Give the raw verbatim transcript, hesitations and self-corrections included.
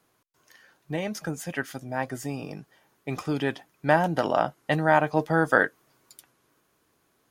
Names considered for the magazine included "Mandala" and "Radical Pervert".